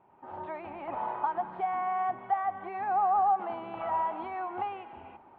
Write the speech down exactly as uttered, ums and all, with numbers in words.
Street on the chance that you meet and you meet